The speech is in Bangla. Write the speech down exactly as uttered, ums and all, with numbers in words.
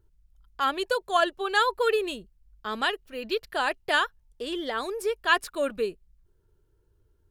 আমি তো কল্পনাও করিনি আমার ক্রেডিট কার্ডটা এই লাউঞ্জে কাজ করবে!